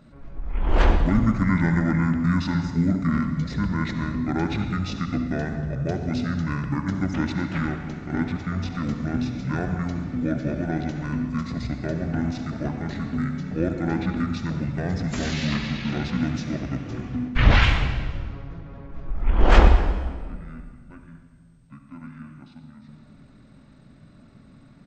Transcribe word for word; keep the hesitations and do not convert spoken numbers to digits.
वहीं में खेले जाने वाले पी एस एल फोर के दूसरे मैच में कराची किंग्स के कप्तान हम्माद वसीम ने बैटिंग का फैसला किया। कराची किंग्स के ओपनर्स लियाम न्यू और बाबर आजम ने एक सौ सत्तावन रन की पार्टनरशिप दी और कराची किंग्स ने मुल्तान सुल्तान को एक सौ तिरासी रन से हदफ किया।